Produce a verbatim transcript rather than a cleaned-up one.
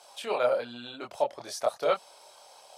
sur la, le propre des startups,